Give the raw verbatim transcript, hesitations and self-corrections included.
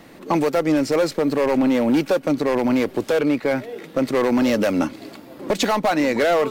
Am votat, bineînțeles, pentru o Românie unită, pentru o Românie puternică, pentru o Românie demnă. Orice campanie e grea,